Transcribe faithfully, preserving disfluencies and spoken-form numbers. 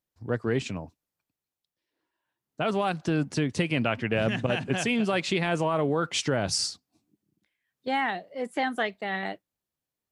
recreational. That was a lot to, to take in, Doctor Deb, but it seems like she has a lot of work stress. Yeah, it sounds like that.